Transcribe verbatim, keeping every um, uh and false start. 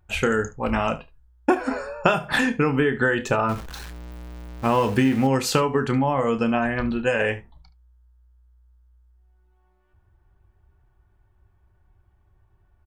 Sure, why not? It'll be a great time. I'll be more sober tomorrow than I am today.